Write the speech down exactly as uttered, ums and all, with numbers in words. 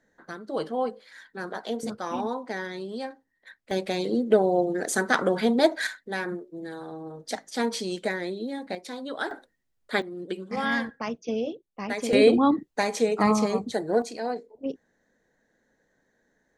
tám tuổi thôi là bọn em sẽ Ừ. có cái cái cái đồ sáng tạo, đồ handmade, làm uh, trang, trang trí cái cái chai nhựa ấy, thành bình À, hoa. tái chế, tái Tái chế đúng chế, không? tái chế, Ờ, tái chế chuẩn luôn chị ơi. thú vị.